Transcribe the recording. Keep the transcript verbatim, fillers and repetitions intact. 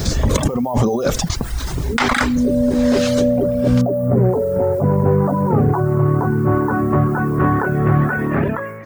Put them on for the lift.